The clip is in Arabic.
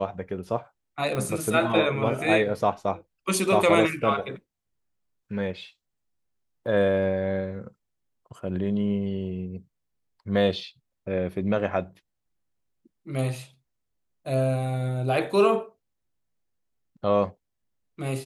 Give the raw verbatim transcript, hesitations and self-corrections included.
واحده كده صح؟ ايوه بس انت بس سالت اه و... ايوه مرتين. صح صح. خش دول طب كمان خلاص انت بعد استنى. كده. ماشي. آه... خليني. ماشي. آه... في دماغي حد. ماشي. آه... لعيب كوره. اه. ماشي.